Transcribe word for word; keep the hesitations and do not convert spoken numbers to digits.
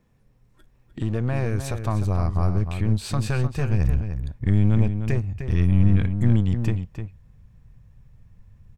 Il aimait certains arts avec une sincérité réelle, une honnêteté et une humilité.